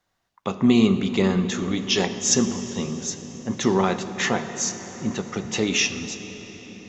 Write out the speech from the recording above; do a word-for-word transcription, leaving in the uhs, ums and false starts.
But men began to reject simple things and to write tracts, interpretations.